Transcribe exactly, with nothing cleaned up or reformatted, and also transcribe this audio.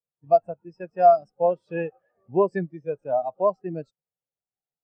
двадцать тысяч, сполучи восемь тысяч, а после меча